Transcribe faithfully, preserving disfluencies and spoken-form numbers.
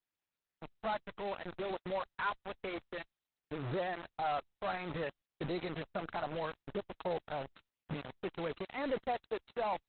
practical and deal with more application than uh, trying to, to dig into some kind of more difficult uh, you know, situation. And the text itself